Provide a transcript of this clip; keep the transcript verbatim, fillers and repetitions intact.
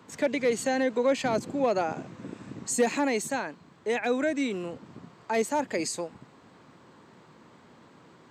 iska dhigaysaan ee gogashaas ku wada seexanaysaan ee cawradiinu ay saarkayso